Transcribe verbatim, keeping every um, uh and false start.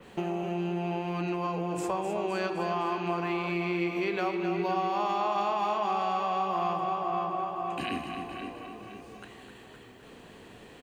وأفوض أمري إلى الله